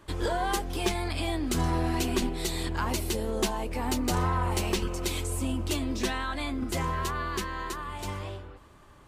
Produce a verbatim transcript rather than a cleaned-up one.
Looking in mine, I feel like I might sink and drown and die.